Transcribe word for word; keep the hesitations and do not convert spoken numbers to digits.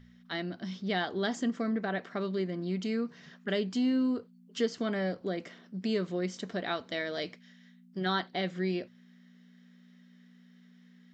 I'm, yeah, less informed about it probably than you do, but I do just want to, like, be a voice to put out there, like, not every